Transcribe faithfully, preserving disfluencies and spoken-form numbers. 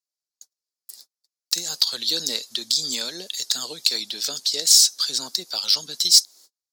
Théâtre lyonnais de Guignol est un recueil de vingt pièces présenté par Jean-Baptiste